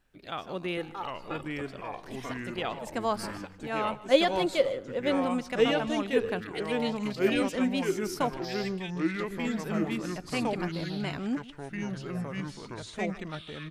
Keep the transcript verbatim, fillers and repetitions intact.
Ja, och det är ja, och det är ja, och det, det ska vara så. Ja. Nej, jag tänker jag vet inte om vi ska prata målgrupp kanske. Jag tänker om det finns en viss sorts det finns en viss jag tänker mig att det är män. Jag tänker mig att det är